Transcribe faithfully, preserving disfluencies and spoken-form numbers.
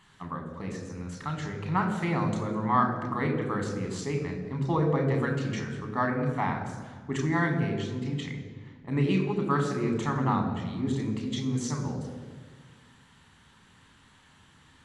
number of places in this country cannot fail to have remarked the great diversity of statement employed by different teachers regarding the facts which we are engaged in teaching, and the equal diversity of terminology used in teaching the symbols